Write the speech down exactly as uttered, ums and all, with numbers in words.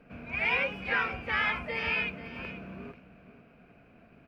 Thanks, Drunk Tastic!